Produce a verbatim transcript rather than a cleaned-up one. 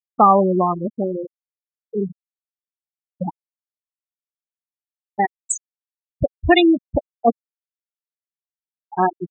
follow along with her. In, yeah. That's putting, uh,